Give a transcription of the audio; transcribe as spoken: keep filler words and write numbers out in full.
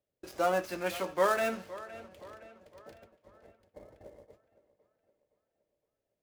It's done its initial burn-in.